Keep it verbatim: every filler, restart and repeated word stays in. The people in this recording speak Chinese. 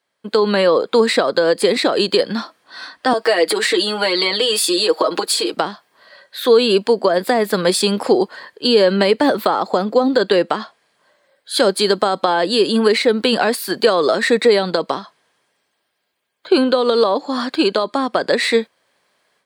都没有多少的减少一点呢，大概就是因为连利息也还不起吧，所以不管再怎么辛苦也没办法还光的，对吧？小鸡的爸爸也因为生病而死掉了，是这样的吧？听到了老华提到爸爸的事，